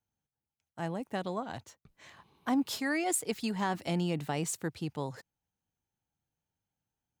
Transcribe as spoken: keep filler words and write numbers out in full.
I like that a lot. I'm curious if you have any advice for people